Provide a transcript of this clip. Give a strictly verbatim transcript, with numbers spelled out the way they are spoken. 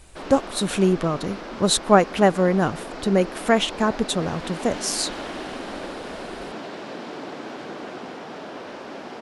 Doctor Fleabody was quite clever enough to make fresh capital out of this.